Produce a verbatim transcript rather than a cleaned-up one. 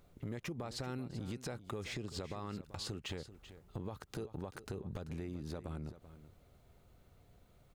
مےٚ چھُ باسان ییٖژاہ کٲشِر زبان اصل چھےٚ وقتہٕ وقتہٕ بدلے زبانہٕ